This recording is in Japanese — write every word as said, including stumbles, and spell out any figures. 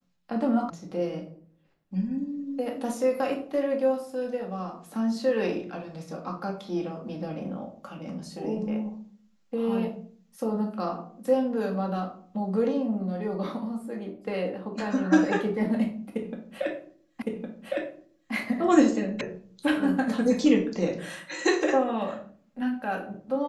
あ、でもなんかで、うーで、ん。私が行ってる業数ではさん種類あるんですよ。赤、黄色、緑のカレーの種類で。おー、はい。で、そう、なんか全部まだもうグリーンの量が多すぎて、他にまだ行けてないっていう。そうですよね。そうもうなんです。食べきるって。そう、なんかど